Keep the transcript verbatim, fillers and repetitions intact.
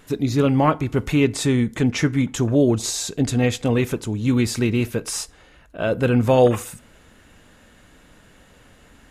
that New Zealand might be prepared to contribute towards international efforts or U S-led efforts uh, that involve